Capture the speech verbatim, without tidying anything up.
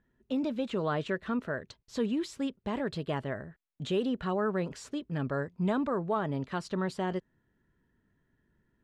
Individualize your comfort so you sleep better together. J D Power ranks Sleep Number number one in customer satisfaction.